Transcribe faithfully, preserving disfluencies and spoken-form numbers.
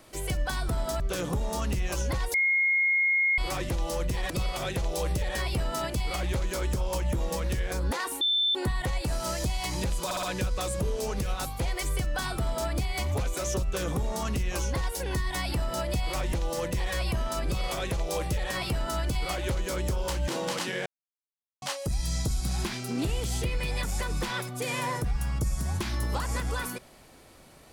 все баллы. Ты гонишь в районе, на районе, районе, у нас на районе. Не звонят, а звонят, стены все в баллоне. Вася, что ты гонишь? У нас на районе, районе, районе, районе, районе, районе. Не ищи меня ВКонтакте, в Одноклассниках.